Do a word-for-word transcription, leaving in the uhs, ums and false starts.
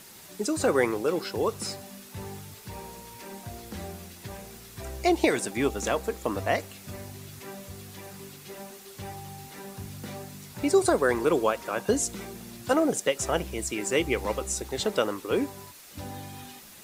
He's also wearing little shorts. And here is a view of his outfit from the back. He's also wearing little white diapers, and on his backside he has the Xavier Roberts signature done in blue.